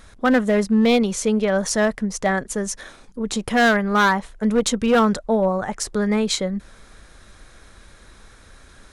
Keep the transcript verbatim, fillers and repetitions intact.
one of those many singular circumstances which occur in life and which are beyond all explanation.